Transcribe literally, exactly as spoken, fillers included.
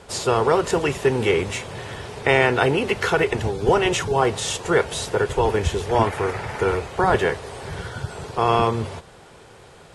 It's uh, relatively thin gauge, and I need to cut it into one inch wide strips that are twelve inches long for the project. Um,